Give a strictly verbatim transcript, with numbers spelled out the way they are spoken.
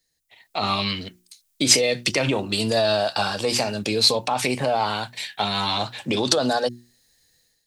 嗯，一些比较有名的呃内向人，比如说巴菲特啊、啊、牛顿啊，